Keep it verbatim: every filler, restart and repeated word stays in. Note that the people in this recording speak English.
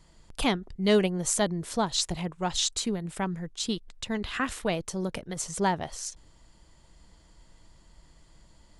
Kemp, noting the sudden flush that had rushed to and from her cheek, turned halfway to look at Missus Levis.